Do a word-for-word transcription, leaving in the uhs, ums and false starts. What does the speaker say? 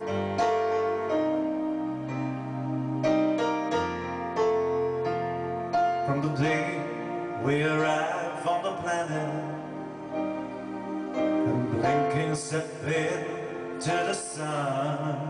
From the day we arrived on the planet and blinking step into the sun,